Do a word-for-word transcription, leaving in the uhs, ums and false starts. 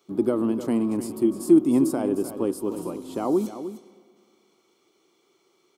the Government Training Institute to see what the inside of this place looks like, shall we?